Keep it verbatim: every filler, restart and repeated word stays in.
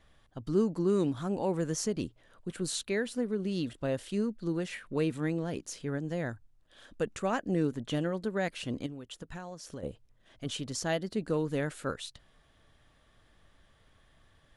A blue gloom hung over the city, which was scarcely relieved by a few bluish, wavering lights here and there. But Trot knew the general direction in which the palace lay, and she decided to go there first.